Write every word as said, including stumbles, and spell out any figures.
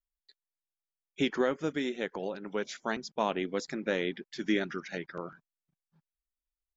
He drove the vehicle in which Frank's body was conveyed to the undertaker.